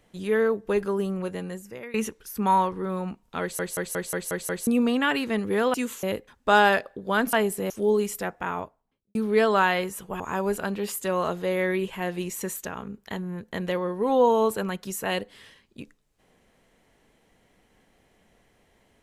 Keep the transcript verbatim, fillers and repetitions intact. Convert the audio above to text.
you're wiggling within this very small room or, or, or, or, or, or, or you may not even realize you fit, but once I fully step out, you realize, wow, I was under still a very heavy system, and and there were rules, and like you said, you